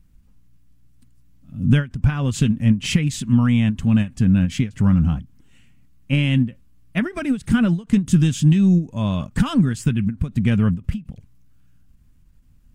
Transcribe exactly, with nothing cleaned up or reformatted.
they're at the palace and, and chase Marie Antoinette, and uh, she has to run and hide. And everybody was kind of looking to this new uh, Congress that had been put together of the people.